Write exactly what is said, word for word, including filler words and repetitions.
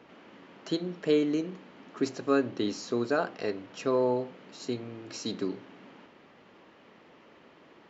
Tin Pei Ling Christopher De Souza and Choor Singh Sidhu